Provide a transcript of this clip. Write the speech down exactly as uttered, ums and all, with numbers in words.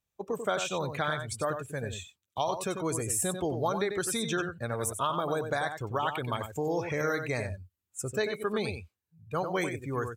professional and kind from start to finish. All it took was a simple one-day procedure, and I was on my way back to rocking my full hair again. So take it from me. Don't wait if you are